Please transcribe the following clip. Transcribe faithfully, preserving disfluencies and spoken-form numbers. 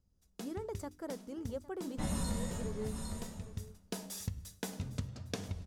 இரண்டு சக்கரத்தில் எப்படி மிதிக்கிறது?